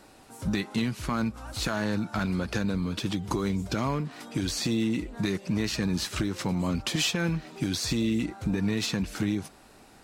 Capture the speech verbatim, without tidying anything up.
the infant, child, and maternal mortality going down. You see the nation is free from malnutrition. You see the nation free